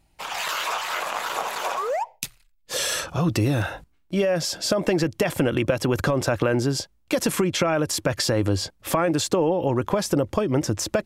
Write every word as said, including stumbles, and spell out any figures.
Oh dear. Yes, some things are definitely better with contact lenses. Get a free trial at Specsavers. Find a store or request an appointment at spec